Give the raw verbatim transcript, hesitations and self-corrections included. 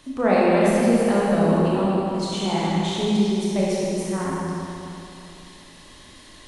Bray rested his elbow on the arm of his chair and shaded his face with his hand.